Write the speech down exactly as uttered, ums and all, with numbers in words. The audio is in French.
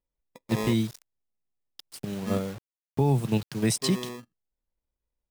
des pays qui sont euh, pauvres, donc touristiques.